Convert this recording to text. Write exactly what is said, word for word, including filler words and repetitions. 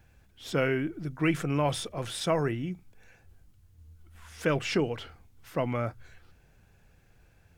So the grief and loss of Sorry fell short from a